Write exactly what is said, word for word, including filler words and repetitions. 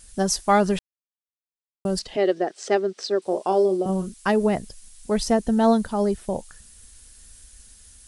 Thus farther most head of that seventh circle all alone, I went, where sat the melancholy folk.